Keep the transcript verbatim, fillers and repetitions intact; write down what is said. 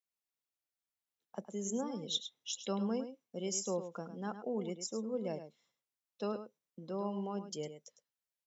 А ты знаешь, что мы, рисовка, на улицу гулять, то домодед.